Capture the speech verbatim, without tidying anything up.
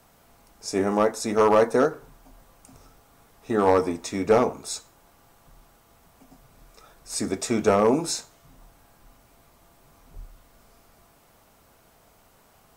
See him right? See her right there? Here are the two domes. See the two domes?